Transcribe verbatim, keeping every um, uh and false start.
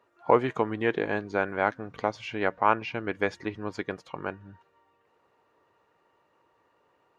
Häufig kombiniert er in seinen Werken klassische japanische mit westlichen Musikinstrumenten.